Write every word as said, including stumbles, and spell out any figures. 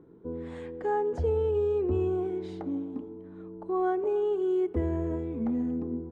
感激灭世过你的人